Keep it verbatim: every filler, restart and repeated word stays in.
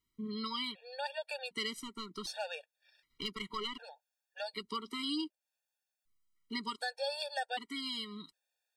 No es, no es lo que me interesa tanto saber. El preescolar no. Lo que importa ahí, lo importante ahí es la parte